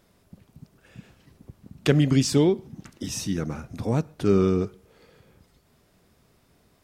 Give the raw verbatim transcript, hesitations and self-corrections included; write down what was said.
Camille Brissot, ici à ma droite, euh,